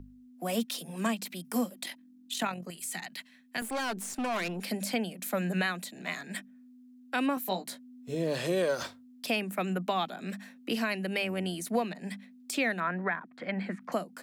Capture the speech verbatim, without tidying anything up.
Waking might be good, Shangli said, as loud snoring continued from the mountain man. A muffled, "Here, here," came from the bottom, behind the Meiwanese woman, Tiernan wrapped in his cloak,